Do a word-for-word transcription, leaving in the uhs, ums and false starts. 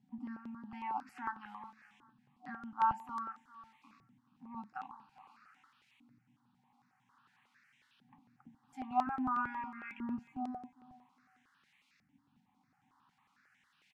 de modelo extraño en vaso roto. Tenía memoria regresiva.